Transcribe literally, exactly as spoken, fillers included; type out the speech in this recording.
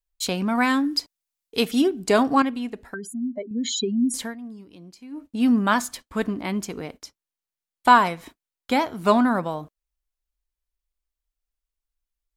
shame around. If you don't want to be the person that your shame is turning you into, you must put an end to it. Five, get vulnerable.